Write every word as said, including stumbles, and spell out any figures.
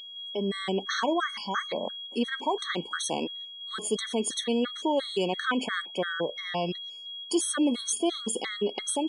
And then how do I hire even a part-time person? What's the difference between an employee and a contractor? And just some of these things. And, and sometimes